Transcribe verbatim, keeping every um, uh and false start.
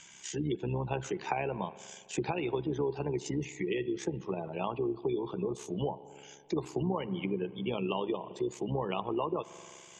十几分钟它水开了嘛，水开了以后，这时候它那个其实血液就渗出来了，然后就会有很多浮沫，这个浮沫你这个一定要捞掉，这个浮沫然后捞掉。